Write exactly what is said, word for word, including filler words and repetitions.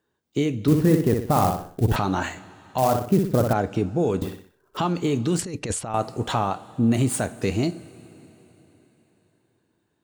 एक दूसरे के साथ उठाना है और किस प्रकार के बोझ हम एक दूसरे के साथ उठा नहीं सकते हैं।